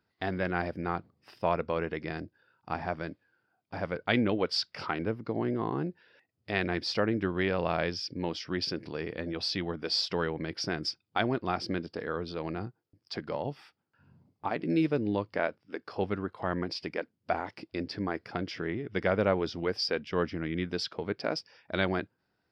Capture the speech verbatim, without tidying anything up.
and then I have not thought about it again. I haven't, I haven't, I know what's kind of going on, and I'm starting to realize most recently, and you'll see where this story will make sense. I went last minute to Arizona to golf. I didn't even look at the COVID requirements to get back into my country. The guy that I was with said, George, you know, you need this COVID test. And I went,